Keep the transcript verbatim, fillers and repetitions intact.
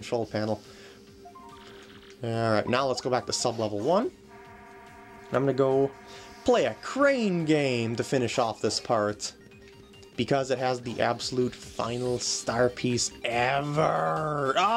control panel. Alright, now let's go back to sub-level one. I'm gonna go play a crane game to finish off this part. Because it has the absolute final star piece ever! Oh!